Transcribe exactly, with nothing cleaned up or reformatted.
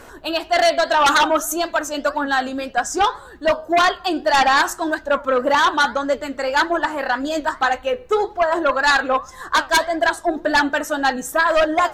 En este reto trabajamos cien por ciento con la alimentación, lo cual entrarás con nuestro programa donde te entregamos las herramientas para que tú puedas lograrlo. Acá tendrás un plan personalizado, la